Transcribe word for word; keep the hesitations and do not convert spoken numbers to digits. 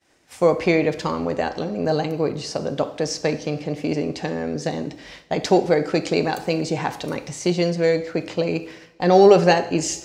for a period of time without learning the language. So the doctors speak in confusing terms and they talk very quickly about things. You have to make decisions very quickly. And all of that is